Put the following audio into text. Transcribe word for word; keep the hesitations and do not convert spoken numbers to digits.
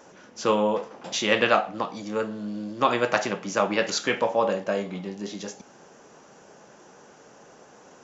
so she ended up not even not even touching the pizza we had to scrape off all the entire ingredients then she just